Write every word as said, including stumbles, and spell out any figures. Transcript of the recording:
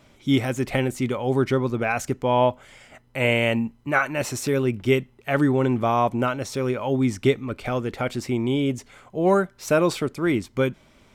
he has a tendency to over dribble the basketball and not necessarily get everyone involved, not necessarily always get Mikal the touches he needs, or settles for threes. But